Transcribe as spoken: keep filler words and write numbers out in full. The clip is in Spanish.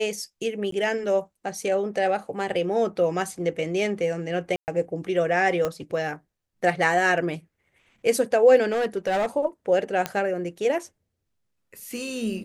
es ir migrando hacia un trabajo más remoto, más independiente, donde no tenga que cumplir horarios y pueda trasladarme. Eso está bueno, ¿no? De tu trabajo, poder trabajar de donde quieras. Sí,